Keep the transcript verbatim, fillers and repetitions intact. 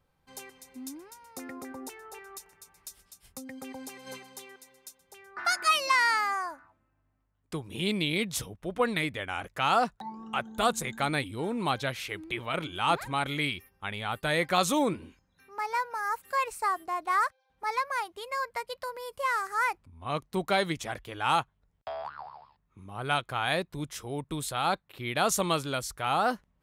तुम्ही नीट झोपू पण नाही देणार का? आत्ताच एकानं येऊन माझ्या शेपटीवर लाथ मारली आणि आता एक अजून. मला माफ कर साप दादा, मला माहिती नव्हतं की तुम्ही इथे आहात. मग तू काय विचार केला? मला काय तू छोटूसा किडा समजलास का?